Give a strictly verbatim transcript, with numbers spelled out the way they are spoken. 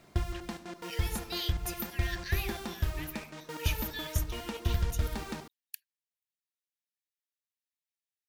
It was named for the Iowa River, which flows through the county.